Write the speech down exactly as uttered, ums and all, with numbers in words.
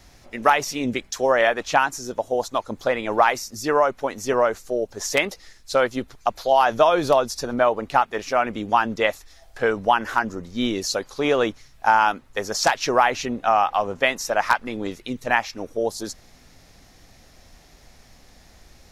In racing in Victoria, the chances of a horse not completing a race, zero point zero four percent. So if you apply those odds to the Melbourne Cup, there should only be one death per one hundred years. So clearly um, there's a saturation uh, of events that are happening with international horses.